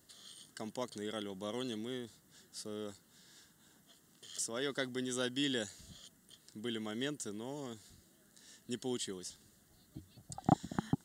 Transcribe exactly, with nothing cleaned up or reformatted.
компактно играли в обороне. Мы свое как бы не забили. Были моменты, но не получилось.